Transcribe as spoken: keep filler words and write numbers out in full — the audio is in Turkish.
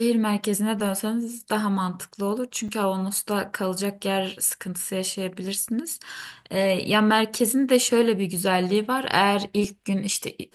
Şehir merkezine dönseniz daha mantıklı olur. Çünkü Avanos'ta kalacak yer sıkıntısı yaşayabilirsiniz. Ee, ya merkezin de şöyle bir güzelliği var. Eğer ilk gün işte